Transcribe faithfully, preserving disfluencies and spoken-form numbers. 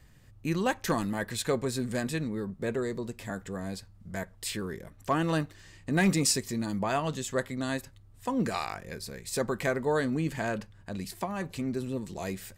Electron microscope was invented, and we were better able to characterize bacteria. Finally, in nineteen sixty-nine, biologists recognized fungi as a separate category, and we've had at least five kingdoms of life